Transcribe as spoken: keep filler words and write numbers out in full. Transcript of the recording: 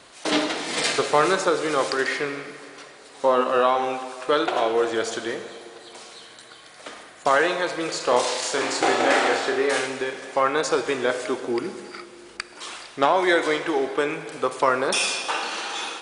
The furnace has been in operation for around twelve hours yesterday. Firing has been stopped since midnight yesterday and the furnace has been left to cool. Now we are going to open the furnace